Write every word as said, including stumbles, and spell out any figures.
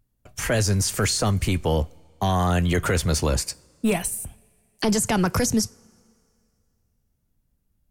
presents for some people on your Christmas list. Yes. I just got my Christmas